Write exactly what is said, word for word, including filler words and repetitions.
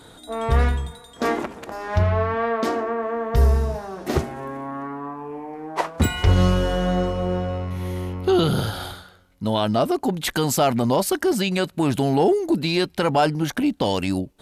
Não há nada como descansar na nossa casinha depois de um longo dia de trabalho no escritório.